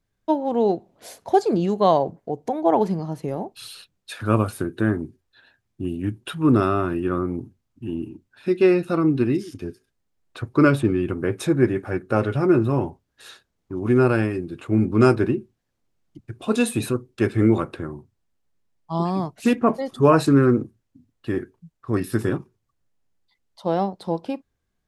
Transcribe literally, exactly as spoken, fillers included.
적으로 커진 이유가 어떤 거라고 생각하세요? 제가 봤을 땐 이 유튜브나 이런 이 세계 사람들이 이제 접근할 수 있는 이런 매체들이 발달을 하면서 우리나라의 이제 좋은 문화들이 이렇게 퍼질 수 있었게 된 것 같아요. 혹시 아, 케이팝 근데 좋아하시는 게 그거 있으세요? 저요? 저 케이팝